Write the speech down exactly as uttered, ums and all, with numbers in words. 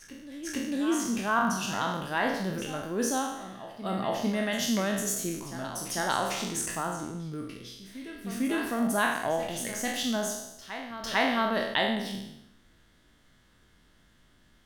Es gibt einen riesigen Graben zwischen Arm und Reich und der wird immer größer. Ähm, auch je mehr Menschen neu ins System kommen. Sozialer Aufstieg ist quasi unmöglich. Die Freedom Front sagt auch, dass Exception, dass Teilhabe eigentlich